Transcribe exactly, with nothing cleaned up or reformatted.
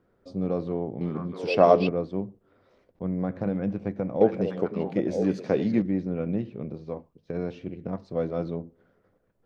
oder so, um ihm zu schaden oder so. Und man kann im Endeffekt dann auch nicht gucken, okay, ist es jetzt K I gewesen oder nicht? Und das ist auch sehr, sehr schwierig nachzuweisen. Also